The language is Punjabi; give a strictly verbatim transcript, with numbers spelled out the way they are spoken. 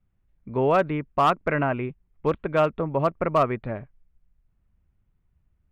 ਗੋਆ ਦੀ ਪਾਕ ਪ੍ਰਣਾਲੀ ਪੁਰਤਗਾਲ ਤੋਂ ਬਹੁਤ ਪ੍ਰਭਾਵਿਤ ਹੈ।